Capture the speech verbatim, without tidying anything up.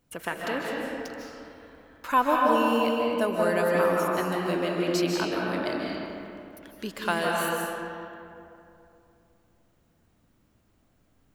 It's effective? Probably the word of mouth and the women reaching other women. Because